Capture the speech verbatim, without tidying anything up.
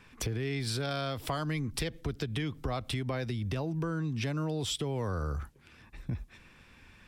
Today's uh, farming tip with the Duke brought to you by the Delburn General Store.